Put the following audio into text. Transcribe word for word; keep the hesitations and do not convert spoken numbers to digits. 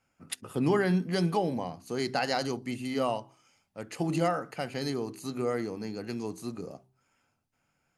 很多人认购嘛，所以大家就必须要呃抽签儿，看谁的有资格儿有那个认购资格。